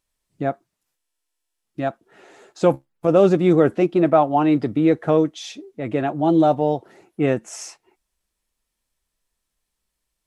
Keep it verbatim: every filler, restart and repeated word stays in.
Yep. Yep. So for those of you who are thinking about wanting to be a coach, again, at one level, it's